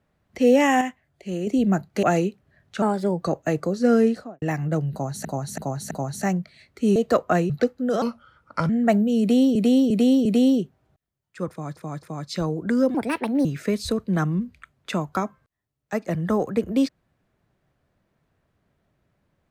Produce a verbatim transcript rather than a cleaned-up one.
Thế à, thế thì mặc kệ cậu ấy. Cho dù cậu ấy có rơi khỏi làng đồng có có có có xanh thì cậu ấy tức nữa. Ăn bánh mì đi, đi, đi, đi. Chuột vò vò vò trấu đưa một lát bánh mì phết sốt nấm cho cóc. Ếch Ấn Độ định đi